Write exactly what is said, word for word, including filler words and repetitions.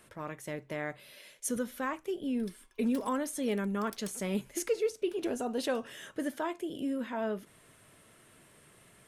products out there. So the fact that you've, and you honestly, and I'm not just saying this because you're speaking to us on the show, but the fact that you have